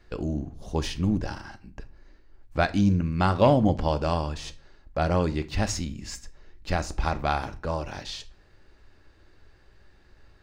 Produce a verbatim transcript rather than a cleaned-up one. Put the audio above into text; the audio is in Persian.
او خوشنودند و این مقام و پاداش برای کسی است که از پروردگارش